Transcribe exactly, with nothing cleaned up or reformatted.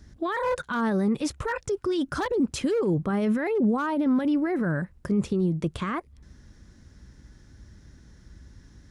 Wild Island is practically cut in two by a very wide and muddy river, continued the cat.